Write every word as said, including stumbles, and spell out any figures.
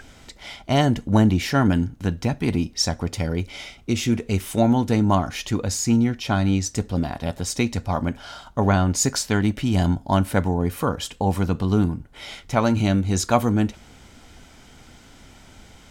And Wendy Sherman, the deputy secretary, issued a formal démarche to a senior Chinese diplomat at the State Department around six thirty p.m. on February first over the balloon, telling him his government